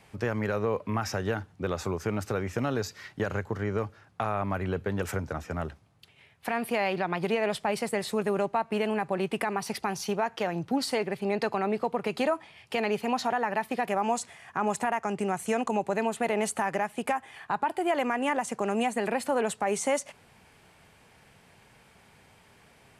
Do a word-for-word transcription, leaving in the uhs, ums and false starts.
Ha mirado más allá de las soluciones tradicionales y ha recurrido a Marine Le Pen y al Frente Nacional. Francia y la mayoría de los países del sur de Europa piden una política más expansiva que impulse el crecimiento económico, porque quiero que analicemos ahora la gráfica que vamos a mostrar a continuación. Como podemos ver en esta gráfica, aparte de Alemania, las economías del resto de los países